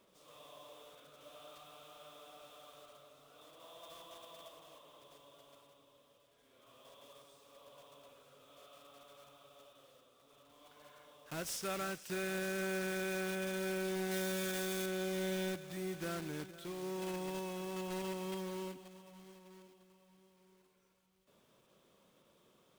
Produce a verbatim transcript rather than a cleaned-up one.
حسرت دیدن تو